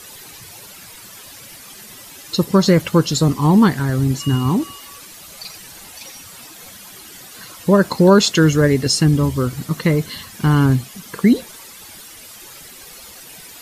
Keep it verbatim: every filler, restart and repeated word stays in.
So of course I have torches on all my islands now. Oh, our chorister's ready to send over. Okay, uh, creep?